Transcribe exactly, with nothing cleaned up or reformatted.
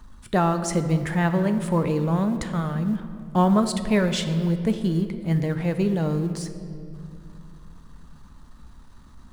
Dogs had been traveling for a long time, almost perishing with the heat and their heavy loads.